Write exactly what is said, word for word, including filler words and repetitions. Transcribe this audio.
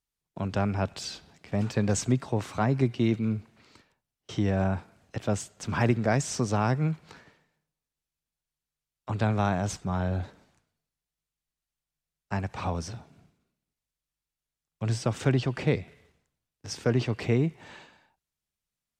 Und dann hat Quentin das Mikro freigegeben, hier etwas zum Heiligen Geist zu sagen. Und dann war erstmal eine Pause. Und es ist auch völlig okay. Es ist völlig okay.